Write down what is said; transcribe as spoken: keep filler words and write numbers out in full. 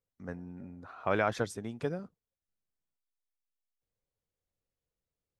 من حوالي عشر سنين كده.